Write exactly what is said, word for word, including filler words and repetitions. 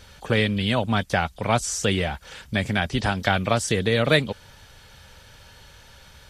เครนหนีออกมาจากรัสเซียในขณะที่ทางการรัสเซียได้เร่ง